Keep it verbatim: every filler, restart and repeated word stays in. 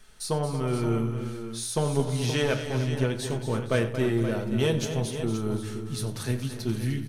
sans me, sans m'obliger à prendre une direction qui n'aurait pas été la mienne. Je pense qu'ils ont très vite vu